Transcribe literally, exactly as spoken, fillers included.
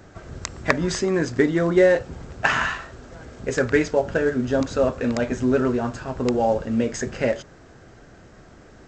Have you seen this video yet? It's a baseball player who jumps up and like is literally on top of the wall and makes a catch.